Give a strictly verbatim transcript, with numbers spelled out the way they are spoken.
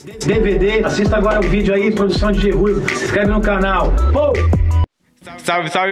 D V D, assista agora o vídeo aí, produção de Rui, se inscreve no canal. Pô! Salve, salve!